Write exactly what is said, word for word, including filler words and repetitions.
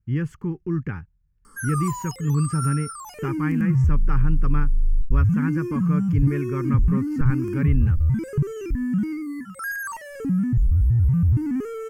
यसको उल्टा, यदि सक्नुहुन्छ भने तपाईलाई सप्ताहन्तमा वा साँझपख किनमेल गर्न प्रोत्साहन गरिन्न।